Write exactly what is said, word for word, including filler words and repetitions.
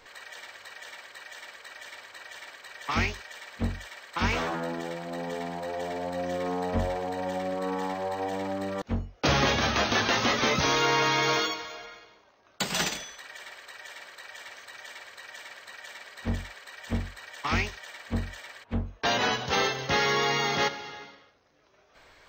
Hi. Hi. Hi.